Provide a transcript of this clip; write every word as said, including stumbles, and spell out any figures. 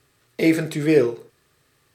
eventueel